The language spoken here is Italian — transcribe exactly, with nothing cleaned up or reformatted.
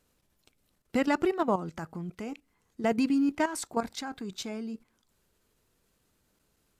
Per la prima volta con te la divinità ha squarciato i cieli